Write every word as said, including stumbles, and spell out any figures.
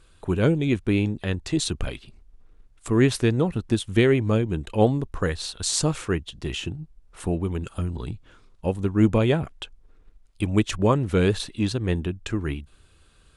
could only have been anticipating. For is there not at this very moment on the press a suffrage edition, for women only, of the Rubaiyat, in which one verse is amended to read,